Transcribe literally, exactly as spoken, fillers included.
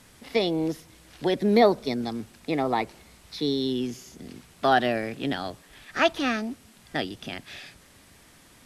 things with milk in them. You know, like cheese and butter, you know. I can. No, you can't.